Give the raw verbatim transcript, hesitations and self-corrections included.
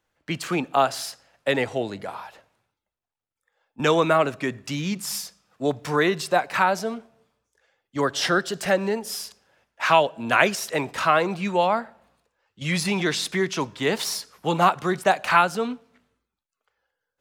between us and a holy God. No amount of good deeds will bridge that chasm. Your church attendance, how nice and kind you are, using your spiritual gifts will not bridge that chasm.